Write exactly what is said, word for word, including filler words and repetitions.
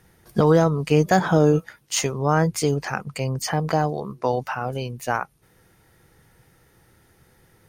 老友唔記得去荃灣照潭徑參加緩步跑練習